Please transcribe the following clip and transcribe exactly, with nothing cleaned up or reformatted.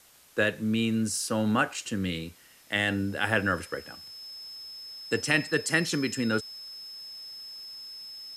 that means so much to me. And I had a nervous breakdown. The, ten- the tension between those